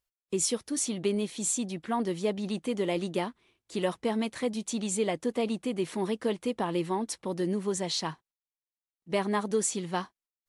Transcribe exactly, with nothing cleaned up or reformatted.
Et surtout s'ils bénéficient du plan de viabilité de la Liga, qui leur permettrait d'utiliser la totalité des fonds récoltés par les ventes pour de nouveaux achats. Bernardo Silva.